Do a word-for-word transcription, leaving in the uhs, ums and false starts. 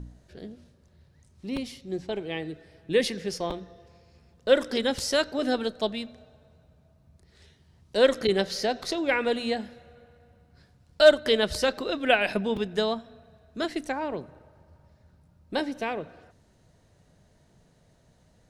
ليش نفرق يعني ليش الفصام؟ ارقي نفسك واذهب للطبيب، ارقي نفسك سوي عملية، ارقي نفسك وابلع حبوب الدواء، ما في تعارض، ما في تعارض.